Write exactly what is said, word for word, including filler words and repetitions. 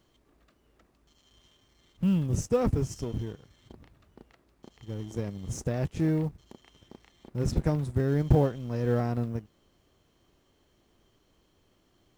Hmm, the stuff is still here. You gotta examine the statue. This becomes very important later on in the